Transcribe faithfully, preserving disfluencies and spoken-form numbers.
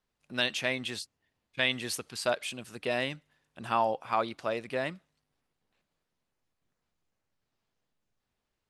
and then it changes changes the perception of the game and how how you play the game.